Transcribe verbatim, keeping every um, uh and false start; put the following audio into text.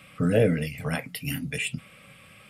Rarely her acting ambition.